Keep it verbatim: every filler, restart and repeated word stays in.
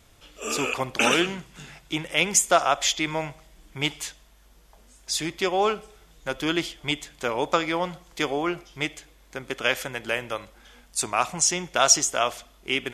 zu Kontrollen in engster Abstimmung mit Südtirol, natürlich mit der Europaregion Tirol, mit den betreffenden Ländern zu machen sind. Das ist auf Ebene